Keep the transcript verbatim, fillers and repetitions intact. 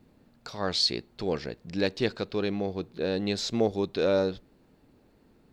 Car seat тоже. Для тех, которые могут, не смогут